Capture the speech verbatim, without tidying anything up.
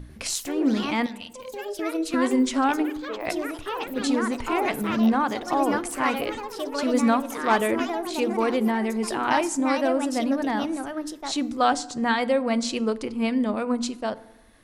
extremely animated. She was in she was in charming spirit, but she was apparently not at all excited. She was not fluttered. She avoided neither his eyes nor those of anyone else. She blushed neither when she looked at him nor when she felt